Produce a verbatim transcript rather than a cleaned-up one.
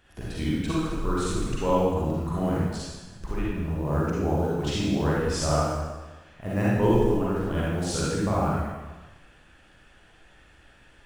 The two took the purse with the twelve golden coins, put it in a large wallet which he wore at his side, and then both the wonderful animals said goodbye.